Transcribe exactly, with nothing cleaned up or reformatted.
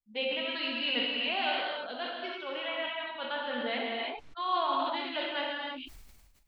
देखने में तो इजी लगती है, और अगर उसकी स्टोरी लाइन अपने को पता चल जाए तो मुझे नहीं लगता कि